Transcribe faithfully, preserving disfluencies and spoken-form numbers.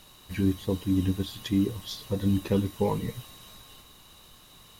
He graduates of the University of Southern California.